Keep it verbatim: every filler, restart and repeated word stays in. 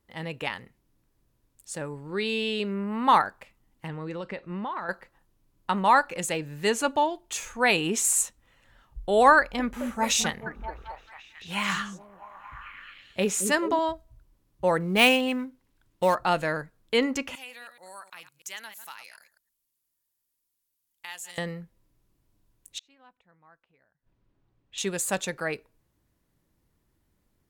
and again. So remark. And when we look at mark, a mark is a visible trace or impression. Yeah. A symbol or name or other indicator or identifier. As in, she left her mark here. She was such a great